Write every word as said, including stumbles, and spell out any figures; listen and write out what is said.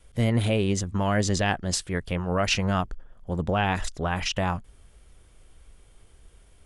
Thin haze of Mars's atmosphere came rushing up, while the blast lashed out.